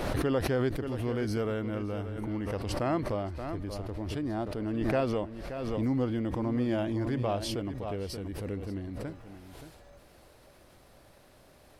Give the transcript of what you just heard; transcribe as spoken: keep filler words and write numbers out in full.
quella che avete potuto leggere nel comunicato stampa che vi è stato consegnato. In ogni caso i numeri di un'economia in ribasso e non poteva essere differentemente.